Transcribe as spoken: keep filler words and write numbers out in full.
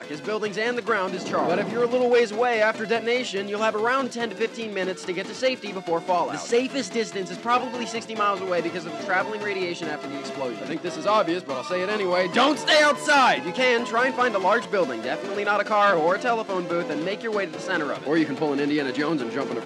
His buildings and the ground is charged. But if you're a little ways away after detonation, you'll have around ten to fifteen minutes to get to safety before fallout. The safest distance is probably sixty miles away because of the traveling radiation after the explosion. I think this is obvious, but I'll say it anyway. Don't stay outside! You can try and find a large building, definitely not a car or a telephone booth, and make your way to the center of it. Or you can pull an Indiana Jones and jump in a